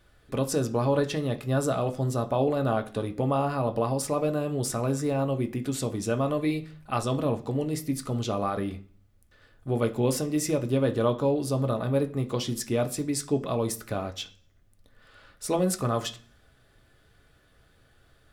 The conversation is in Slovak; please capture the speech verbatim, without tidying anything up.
Proces blahorečenia kňaza Alfonza Paulena, ktorý pomáhal blahoslavenému Salesiánovi Titusovi Zemanovi a zomrel v komunistickom žalári. Vo veku osemdesiatdeväť rokov zomrel emeritný košický arcibiskup Alojz Tkáč. Slovensko navštív...